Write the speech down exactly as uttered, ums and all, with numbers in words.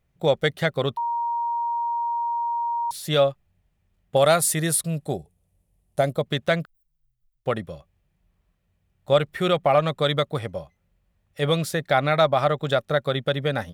କୁ ଅପେକ୍ଷା କରୁ ସ୍ୟ ପରାସିରିସ୍‌ଙ୍କୁ ତାଙ୍କ ପିତାଙ୍କ ପଡ଼ିବ । କର୍ଫ୍ୟୁର ପାଳନ କରିବାକୁ ହେବ ଏବଂ ସେ କାନାଡା ବାହାରକୁ ଯାତ୍ରା କରିପାରିବେ ନାହିଁ ।